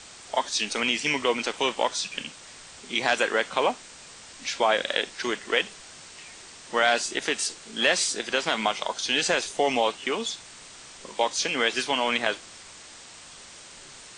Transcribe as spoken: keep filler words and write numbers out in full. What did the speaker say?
oxygen. So when his hemoglobins are full of oxygen, he has that red color, which is why I drew it red. Whereas if it's less, if it doesn't have much oxygen, this has four molecules of oxygen, whereas this one only has